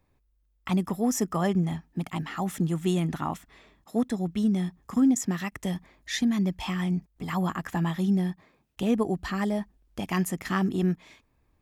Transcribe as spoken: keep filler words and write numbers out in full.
Eine große goldene mit einem Haufen Juwelen drauf, rote Rubine, grüne Smaragde, schimmernde Perlen, blaue Aquamarine, gelbe Opale, der ganze Kram eben.